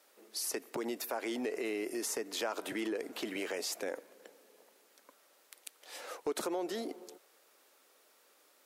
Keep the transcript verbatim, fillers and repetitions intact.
cette poignée de farine et cette jarre d'huile qui lui reste. Autrement dit,